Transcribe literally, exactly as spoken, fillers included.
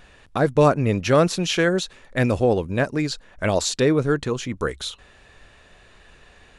I've bought in Johnson shares and the whole of Netley's, and I'll stay with her till she breaks.